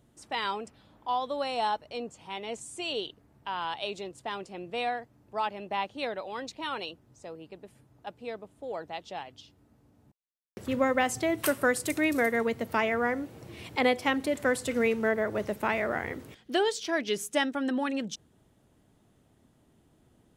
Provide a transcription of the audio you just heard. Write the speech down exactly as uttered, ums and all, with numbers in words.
Found all the way up in Tennessee. Uh, agents found him there, brought him back here to Orange County so he could bef- appear before that judge. You were arrested for first-degree murder with a firearm and attempted first-degree murder with a firearm. Those charges stem from the morning of